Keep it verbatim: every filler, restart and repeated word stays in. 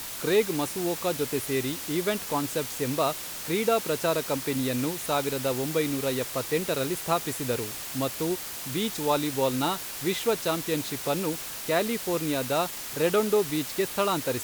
Craig Masuoka ಜೊತೆ ಸೇರಿ event concepts ಎಂಬ ಕ್ರೀಡಾ ಪ್ರಚಾರ ಕಂಪನಿಯನ್ನು ಸಾವಿರದ ಒಂಬೈನೂರ ಎಪ್ಪತ್ತೆಂಟರಲ್ಲಿ ಸ್ಥಾಪಿಸಿದರು ಮತ್ತು ಬೀಚ್ ವಾಲಿಬಾಲ್ನ ವಿಶ್ವ ಚಾಂಪಿಯನ್ಶಿಪ್ ಅನ್ನು ಕ್ಯಾಲಿಫೋರ್ನಿಯಾದ ರೆಡೊಂಡೋ ಬೀಚ್ಗೆ ಸ್ಥಳಾಂತರಿಸಿದರು.